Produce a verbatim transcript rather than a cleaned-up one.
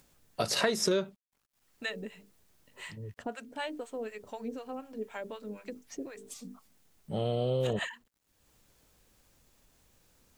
아, 차 있어요? 네네. 음. 가득 차 있어서 이제 거기서 사람들이 밟아주고 계속 치고 있어요. 어,